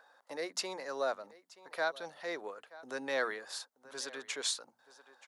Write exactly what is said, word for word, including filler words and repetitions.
In eighteen eleven, Captain Heywood, the Nereus, visited Tristan.